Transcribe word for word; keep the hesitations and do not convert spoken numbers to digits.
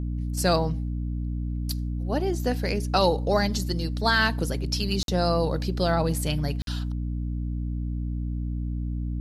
So what is the phrase? Oh, Orange is the New Black was like a T V show, or people are always saying like,